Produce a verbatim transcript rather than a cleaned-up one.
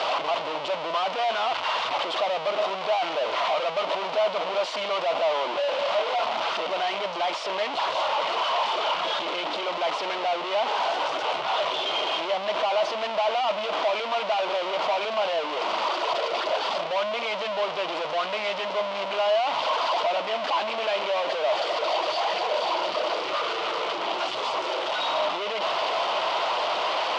जब घुमाते हैं ना तो उसका रबर खुलता है अंदर, और रबर खुलता है तो पूरा सील हो जाता है होल। तो बनाएंगे ब्लैक सीमेंट, ये एक किलो ब्लैक सीमेंट डाल दिया। ये हमने काला सीमेंट डाला, अब ये पॉलीमर डाल रहे हैं, ये पॉलीमर है, ये बॉन्डिंग एजेंट बोलते हैं जिसे। बॉन्डिंग एजेंट को मिलाया और अभी हम पानी मिलाएंगे और थोड़ा। ये देख